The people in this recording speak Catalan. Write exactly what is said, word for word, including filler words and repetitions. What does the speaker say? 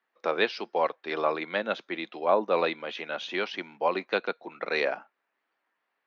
vertader suport i l'aliment espiritual de la imaginació simbòlica que conrea.